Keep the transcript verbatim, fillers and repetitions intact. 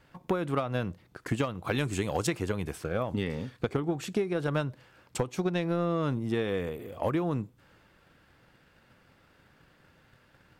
확보해두라는 그 규정, 관련 규정이 어제 개정이 됐어요. 예. 그러니까 결국 쉽게 얘기하자면 저축은행은 이제 어려운